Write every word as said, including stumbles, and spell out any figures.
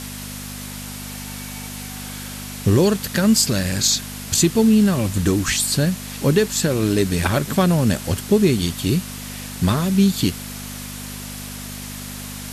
Lord kancléř připomínal v doušce, odepřel-li by Harquanone odpovědi ti, má býti